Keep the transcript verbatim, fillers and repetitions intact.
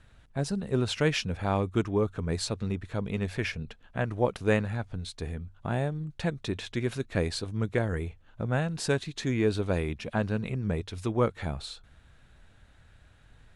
As an illustration of how a good worker may suddenly become inefficient, and what then happens to him, I am tempted to give the case of McGarry, a man thirty-two years of age and an inmate of the workhouse.